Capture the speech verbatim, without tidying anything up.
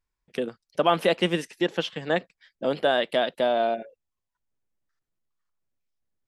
كده طبعا في اكتيفيتيز كتير فشخ هناك. لو انت ك ك